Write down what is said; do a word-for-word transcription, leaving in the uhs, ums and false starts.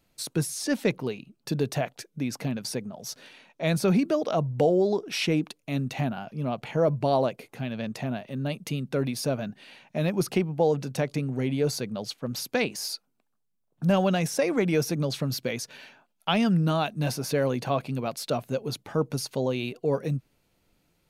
specifically to detect these kind of signals. And so he built a bowl-shaped antenna, you know, a parabolic kind of antenna in nineteen thirty-seven, and it was capable of detecting radio signals from space. Now, when I say radio signals from space, I am not necessarily talking about stuff that was purposefully or in